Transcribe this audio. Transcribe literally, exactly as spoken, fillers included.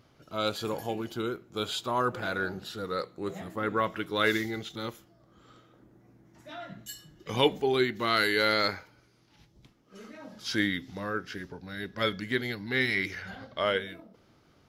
uh, so don't hold me to it. The star pattern setup with the fiber optic lighting and stuff. Hopefully by, uh, see, March, April, May, by the beginning of May, I